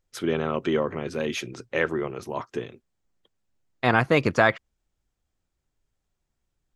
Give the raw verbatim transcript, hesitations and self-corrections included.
within N L B organizations, everyone is locked in. And I think it's actually